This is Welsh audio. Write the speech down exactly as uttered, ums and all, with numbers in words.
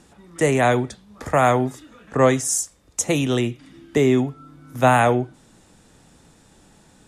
deuawd, prawf, roes, teulu, byw, ddaw.